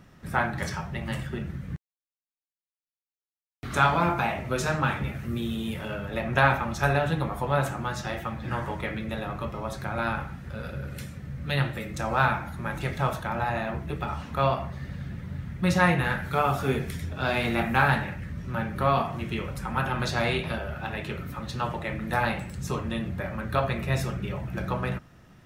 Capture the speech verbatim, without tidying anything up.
สั้นกระชับได้ง่ายขึ้น Java แปดเวอร์ชันใหม่เนี่ยมีเอ่อ Lambda ฟังก์ชันแล้วซึ่งหมายความว่าสามารถใช้ Functional Programming ได้แล้วก็แปลว่า Scala เอ่อไม่จำเป็น Java มาเทียบเท่า Scala แล้วหรือเปล่าก็ไม่ใช่นะก็คือไอ้ Lambda เนี่ยมันก็มีประโยชน์สามารถทำมาใช้เอ่ออะไรเกี่ยวกับ Functional Programming ได้ส่วนหนึ่งแต่มันก็เป็นแค่ส่วนเดียวแล้วก็ไม่